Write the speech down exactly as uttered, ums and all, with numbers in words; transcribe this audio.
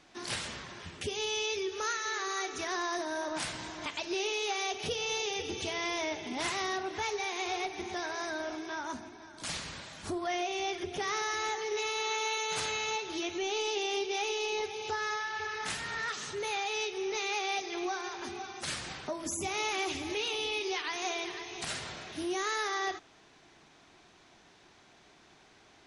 كل ما جرى عليك بكربلاء ذكرنا وذكرنا اليمين الطاح من الواه وسهم العين يا